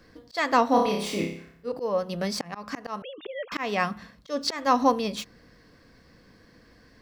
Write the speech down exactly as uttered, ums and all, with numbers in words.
站到后面去。如果你们想要看到明天的太阳，就站到后面去。